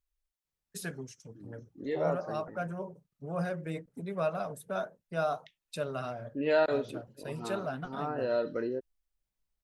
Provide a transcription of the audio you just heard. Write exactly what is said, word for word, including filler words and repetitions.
से बूस्ट होती है। ये और बात सही आपका है जो वो है बेकरी वाला, उसका क्या चल रहा है यार। उस खर्चा? सही हाँ चल रहा है ना हाँ एकदम? यार, बढ़िया।